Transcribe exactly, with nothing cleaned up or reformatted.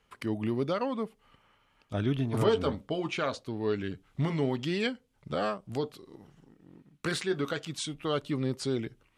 углеводородов. А люди не в важны. Этом поучаствовали многие, да, вот, преследуя какие-то ситуативные цели.